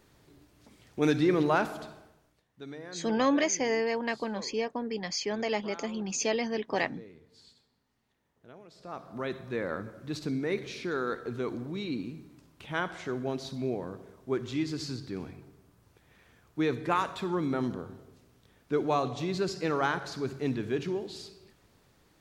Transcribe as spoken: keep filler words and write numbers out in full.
When the demon left, the man Su nombre se debe a una conocida combinación de las letras iniciales del Corán. And I want to stop right there just to make sure that we capture once more what Jesus is doing. We have got to remember that while Jesus interacts with individuals,